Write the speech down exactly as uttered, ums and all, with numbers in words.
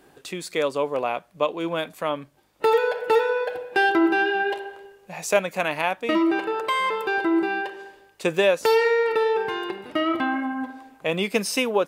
two scales overlap, but we went from sounding kind of happy to this. And you can see what